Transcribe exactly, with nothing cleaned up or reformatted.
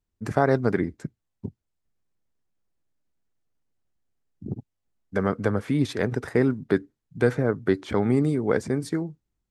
دفاع ريال مدريد. ده ما ده ما فيش، يعني انت تخيل بتدافع بتشاوميني واسينسيو